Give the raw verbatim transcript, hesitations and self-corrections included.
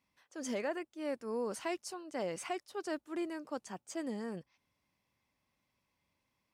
좀 제가 듣기에도 살충제, 살초제 뿌리는 것 자체는